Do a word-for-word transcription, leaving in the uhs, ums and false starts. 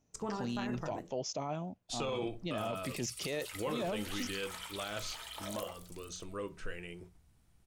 going clean, on thoughtful style. So, um, you know, uh, because Kit, one of the know, things we did last month was some rope training